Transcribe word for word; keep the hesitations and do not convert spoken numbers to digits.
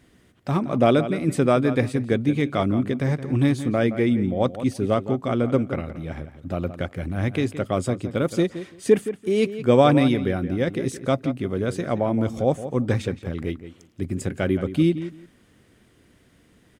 ताहम अदालत ने इंसदाद दहशत गर्दी के कानून के तहत उन्हें सुनाई गई मौत की सजा को कालअदम करार दिया है। अदालत का कहना है कि इस तकाजा की तरफ से सिर्फ एक गवाह ने यह बयान दिया कि इस कत्ल की वजह से अवाम में खौफ और दहशत फैल गई, लेकिन सरकारी वकील